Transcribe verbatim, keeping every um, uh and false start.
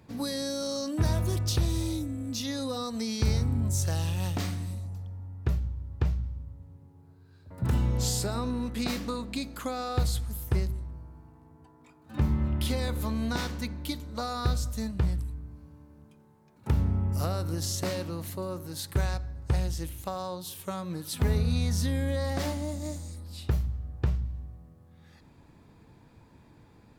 We'll never change you on the inside. Some people get cross with it, careful not to get lost in it. Others settle for the scrap as it falls from its razor edge.